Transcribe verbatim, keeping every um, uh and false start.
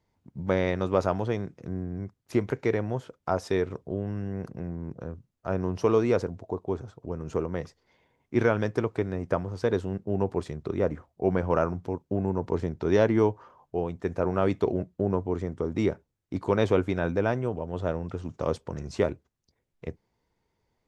eh, nos basamos en, en- siempre queremos hacer un, un, eh, en un solo día hacer un poco de cosas o en un solo mes. Y realmente lo que necesitamos hacer es un uno por ciento diario o mejorar un, por, un uno por ciento diario o intentar un hábito un uno por ciento al día. Y con eso al final del año vamos a ver un resultado exponencial.